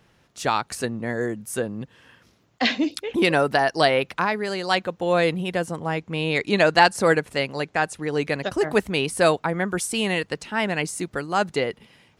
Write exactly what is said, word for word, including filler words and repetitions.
jocks and nerds and, you know, that like, I really like a boy and he doesn't like me, or, you know, that sort of thing. Like, that's really going to sure. click with me. So I remember seeing it at the time and I super loved it.